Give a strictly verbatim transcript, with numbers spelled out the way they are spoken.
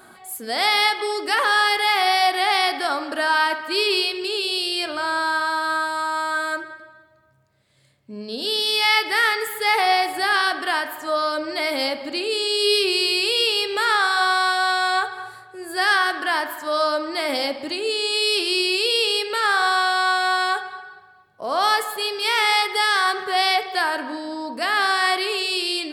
sve Bugare redom brati mila. Nijedan se za bratstvom ne prima, za bratstvom ne prima, osim jedan Petar Bugarin.